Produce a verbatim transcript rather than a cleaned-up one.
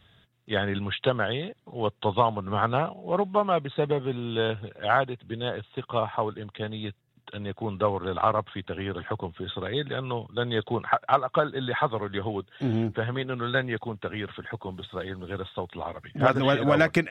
يعني المجتمعي والتضامن معنا، وربما بسبب إعادة بناء الثقة حول إمكانية أن يكون دور للعرب في تغيير الحكم في إسرائيل، لأنه لن يكون على الأقل اللي حضروا اليهود فاهمين أنه لن يكون تغيير في الحكم بإسرائيل من غير الصوت العربي. ولكن